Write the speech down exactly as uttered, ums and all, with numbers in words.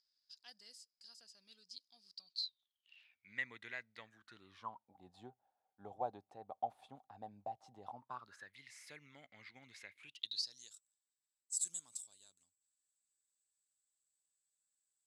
Hadès grâce à sa mélodie envoûtante. Même au-delà d'envoûter les gens ou les dieux, le roi de Thèbes, Amphion, a même bâti des remparts de sa ville seulement en jouant de sa flûte et de sa lyre. C'est tout de même incroyable. Hein.